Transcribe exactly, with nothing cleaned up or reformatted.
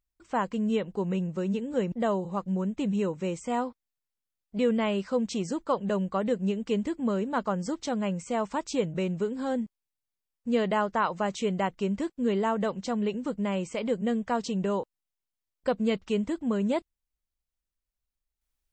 và kinh nghiệm của mình với những người đầu hoặc muốn tìm hiểu về ét e o. Điều này không chỉ giúp cộng đồng có được những kiến thức mới mà còn giúp cho ngành ét e o phát triển bền vững hơn. Nhờ đào tạo và truyền đạt kiến thức, người lao động trong lĩnh vực này sẽ được nâng cao trình độ, cập nhật kiến thức mới nhất.